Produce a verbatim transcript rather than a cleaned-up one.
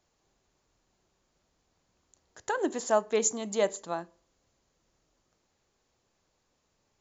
кто написал песню детства